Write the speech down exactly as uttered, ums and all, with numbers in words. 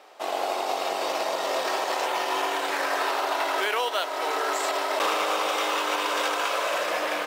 Good hold up, Coders.